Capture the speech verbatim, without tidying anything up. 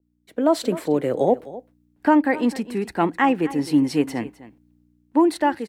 Belastingvoordeel op. Kankerinstituut kan eiwitten zien zitten. Woensdag is